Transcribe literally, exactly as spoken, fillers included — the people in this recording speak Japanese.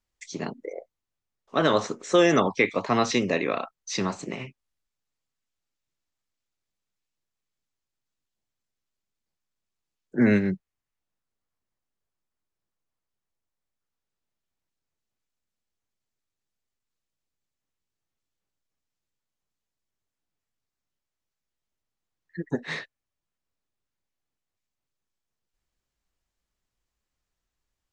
好きなんで。まあでもそ、そういうのも結構楽しんだりはしますね。うん。